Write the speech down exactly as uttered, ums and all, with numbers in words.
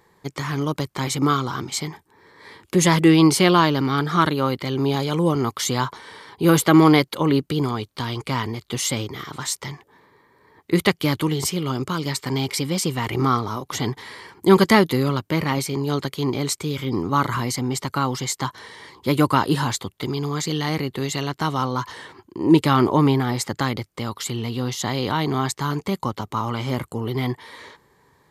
että hän lopettaisi maalaamisen. Pysähdyin selailemaan harjoitelmia ja luonnoksia, joista monet oli pinoittain käännetty seinää vasten. Yhtäkkiä tulin silloin paljastaneeksi vesiväärimaalauksen, jonka täytyi olla peräisin joltakin Elstirin varhaisemmista kausista ja joka ihastutti minua sillä erityisellä tavalla, mikä on ominaista taideteoksille, joissa ei ainoastaan tekotapa ole herkullinen,